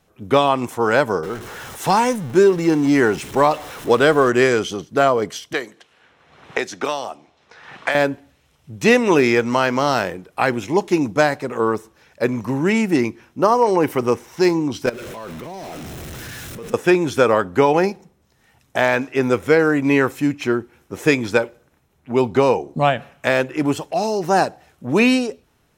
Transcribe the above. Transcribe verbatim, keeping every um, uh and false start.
gone forever. Five billion years brought whatever it is that's now extinct. It's gone. And dimly in my mind, I was looking back at Earth and grieving not only for the things that are gone, but the things that are going, and in the very near future, the things that will go. Right. And it was all that. We